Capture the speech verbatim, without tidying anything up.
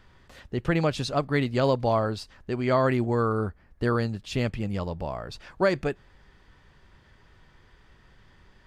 They pretty much just upgraded yellow bars that we already were. They were into champion yellow bars. Right, but